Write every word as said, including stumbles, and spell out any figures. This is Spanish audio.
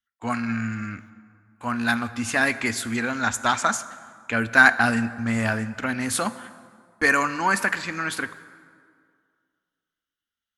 con, con la noticia de que subieron las tasas, que ahorita aden- me adentro en eso, pero no está creciendo nuestra